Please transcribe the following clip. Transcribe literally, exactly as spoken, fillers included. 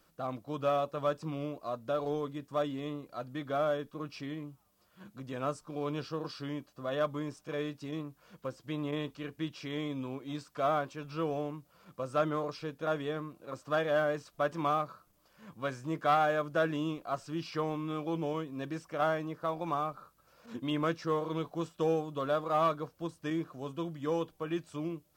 Там куда-то во тьму от дороги твоей отбегает ручей, где на склоне шуршит твоя быстрая тень, по спине кирпичей, ну и скачет же он по замерзшей траве, растворяясь в потьмах, возникая вдали, освещенной луной на бескрайних холмах. Мимо черных кустов, вдоль оврагов пустых, воздух бьет по лицу,